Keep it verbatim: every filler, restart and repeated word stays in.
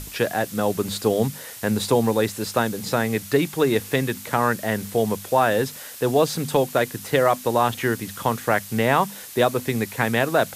at Melbourne Storm, and the Storm released a statement saying it deeply offended current and former players. There was some talk they could tear up the last year of his contract now. The other thing that came out of that